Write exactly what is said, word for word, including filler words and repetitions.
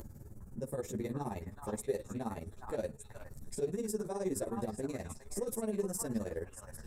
The first should be a nine. First bit, nine. Good. So these are the values that we're dumping in. So let's run it in the simulator.